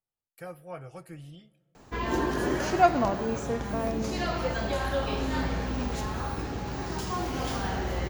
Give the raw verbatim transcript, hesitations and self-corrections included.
Cavrois le recueillit. 실업은 어디 있을까요? 실업은 이쪽에 있습니다.